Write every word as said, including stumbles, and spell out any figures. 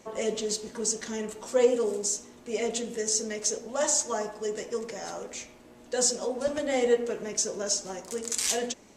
edges because it kind of cradles the edge of this and makes it less likely that you'll gouge. Doesn't eliminate it, but makes it less likely. And it